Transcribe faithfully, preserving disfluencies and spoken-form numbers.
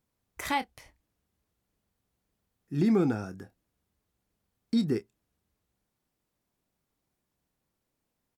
Crêpes. Limonade. Idée.